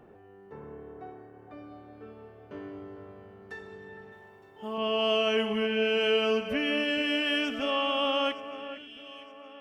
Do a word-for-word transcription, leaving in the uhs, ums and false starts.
I will be